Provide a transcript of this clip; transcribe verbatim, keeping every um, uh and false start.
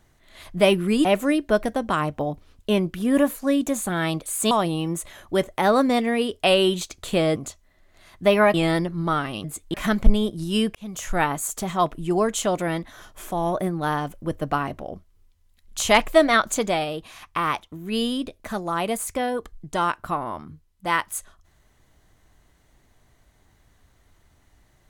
They read every book of the Bible in beautifully designed volumes with elementary-aged kids. They are in minds, a company you can trust to help your children fall in love with the Bible. Check them out today at read kaleidoscope dot com. That's